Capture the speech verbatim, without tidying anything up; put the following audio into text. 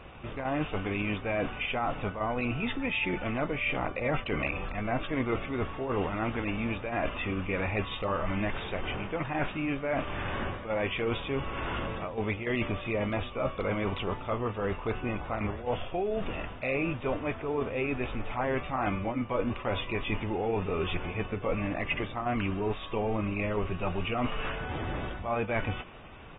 these guys. I'm going to use that shot to volley. He's going to shoot another shot after me, and that's going to go through the portal, and I'm going to use that to get a head start on the next section. You don't have to use that, but I chose to. Uh, over here, you can see I messed up, but I'm able to recover very quickly and climb the wall. Hold A. Don't let go of A this entire time. One button press gets you through all of those. If you hit the button an extra time, you will stall in the air with a double jump. Volley back and forth.